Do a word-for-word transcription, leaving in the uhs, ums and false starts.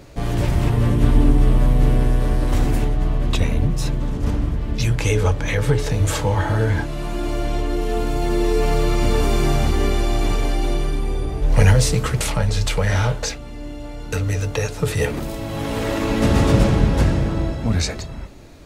James, you gave up everything for her. When her secret finds its way out, it'll be the death of you. What is it?